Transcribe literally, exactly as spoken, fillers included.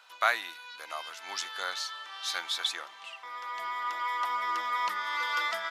Espai de noves músiques, sensacions.